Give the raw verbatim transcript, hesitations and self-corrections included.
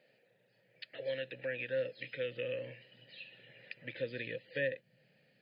I wanted to bring it up because uh, because of the effect